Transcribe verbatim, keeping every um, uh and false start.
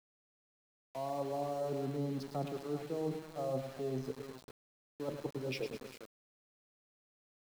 uh, law remains controversial of his political position.